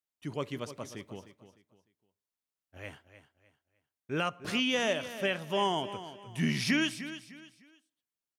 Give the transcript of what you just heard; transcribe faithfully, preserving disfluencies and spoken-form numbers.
tu crois qu'il va se passer quoi? Rien. La prière fervente du juste